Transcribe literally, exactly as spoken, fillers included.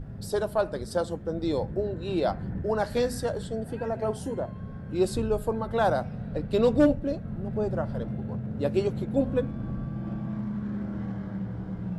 Será falta que sea sorprendido un guía, una agencia, eso significa la clausura. Y decirlo de forma clara, el que no cumple no puede trabajar en Pucón. Y aquellos que cumplen